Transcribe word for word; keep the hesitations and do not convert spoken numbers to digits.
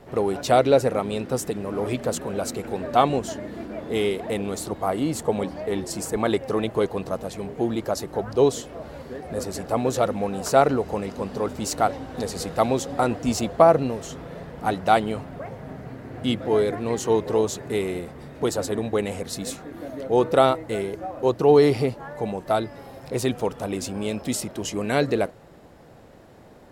aprovechar las herramientas tecnológicas con las que contamos eh, en nuestro país, como el, el sistema electrónico de contratación pública SECOP dos. Necesitamos armonizarlo con el control fiscal, necesitamos anticiparnos al daño y poder nosotros eh, pues hacer un buen ejercicio. Otra, eh, otro eje como tal es el fortalecimiento institucional de la